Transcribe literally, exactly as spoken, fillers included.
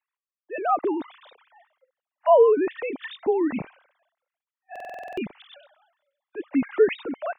Follow the same story. Let's be first of what